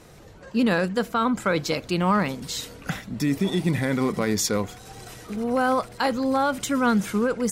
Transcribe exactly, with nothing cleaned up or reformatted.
You know, the farm project in Orange. Do you think you can handle it by yourself? Well, I'd love to run through it with